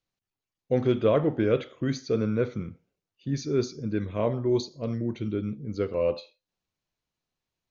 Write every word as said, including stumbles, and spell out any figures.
Onkel Dagobert grüßt seinen Neffen, hieß es in dem harmlos anmutenden Inserat.